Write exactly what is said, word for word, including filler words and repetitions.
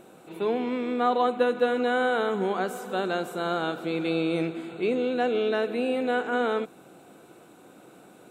ثم رددناه أسفل سافلين إلا الذين آمنوا